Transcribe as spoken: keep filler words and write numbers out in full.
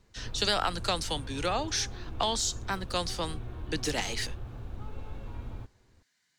Zowel aan de kant van bureaus als aan de kant van bedrijven.